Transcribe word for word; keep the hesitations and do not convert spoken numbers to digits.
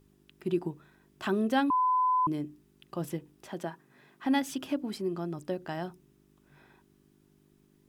그리고 당장 있는 것을 찾아 하나씩 해보시는 건 어떨까요?